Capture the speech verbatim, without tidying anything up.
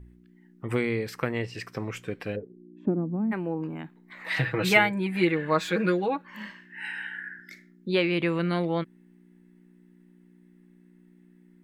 Вы склоняетесь к тому, что это... Шаровая молния. Я не верю в ваше эн эл о. Я верю в эн эл о.